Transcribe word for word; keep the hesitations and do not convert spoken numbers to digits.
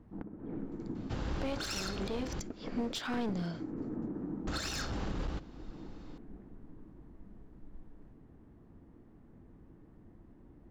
Becker lived in China.